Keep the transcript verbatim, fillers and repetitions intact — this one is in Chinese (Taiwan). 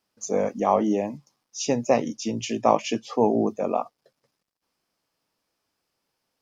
则谣言现在已经知道是错误的了。